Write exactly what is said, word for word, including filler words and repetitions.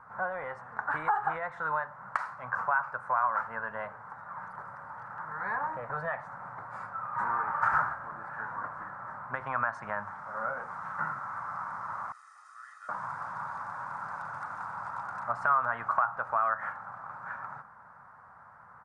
Oh, there he is. He, he actually went and clapped a flower the other day. Really? Okay, who's next? Making a mess again. All right. I was telling him how you clapped a flower.